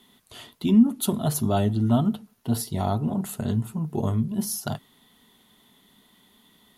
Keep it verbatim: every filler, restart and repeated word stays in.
Die Nutzung als Weideland, das Jagen und Fällen von Bäumen ist sein.